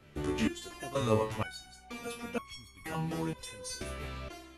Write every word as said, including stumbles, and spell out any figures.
produced at ever lower prices as productions become more intensive.